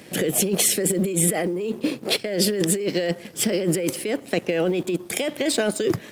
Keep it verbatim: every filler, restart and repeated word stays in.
Je retiens que ça faisait des années que, je veux dire, ça aurait dû être fait. Fait qu'on était très, très chanceux.